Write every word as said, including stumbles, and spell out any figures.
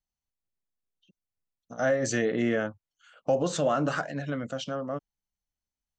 عايز زي ايه يعني؟ هو بص، هو عنده حق ان احنا ما ينفعش نعمل معاه.